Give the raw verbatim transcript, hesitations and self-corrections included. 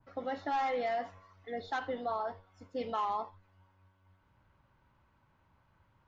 commercial areas and a shopping mall, City Mall.